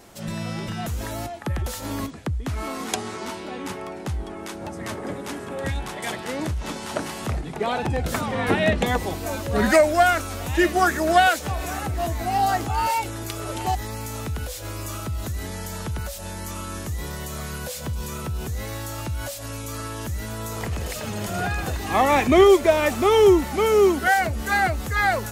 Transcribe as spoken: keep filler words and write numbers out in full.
Gotta take this care. Careful. Ready to go west. Keep working west. All right, move, guys. Move, move. Go, go, go.